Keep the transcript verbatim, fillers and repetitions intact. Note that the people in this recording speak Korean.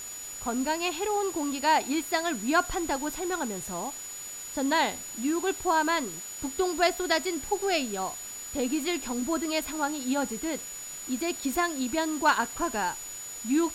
건강에 해로운 공기가 일상을 위협한다고 설명하면서 전날 뉴욕을 포함한 북동부에 쏟아진 폭우에 이어 대기질 경보 등의 상황이 이어지듯 이제 기상이변과 악화가 뉴욕